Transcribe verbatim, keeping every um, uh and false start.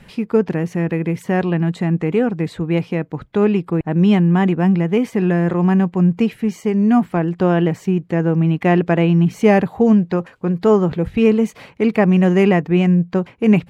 México, tras regresar la noche anterior de su viaje apostólico a Myanmar y Bangladesh, el romano pontífice no faltó a la cita dominical para iniciar junto con todos los fieles el camino del Adviento en España.